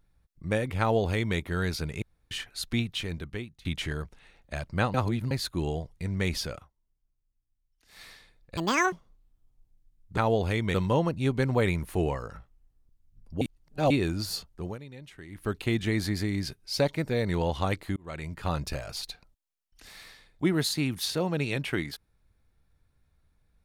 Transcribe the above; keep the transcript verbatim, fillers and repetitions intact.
Meg Howell Haymaker is an English, speech, and debate teacher at Mount Maui High School in Mesa. And now, Howell Haymaker, the moment you've been waiting for. What is the winning entry for K J Z Z's second annual haiku writing contest? We received so many entries